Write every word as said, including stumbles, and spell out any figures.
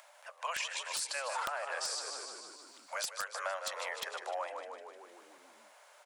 The bushes will still hide us, whispered the mountaineer to the boy.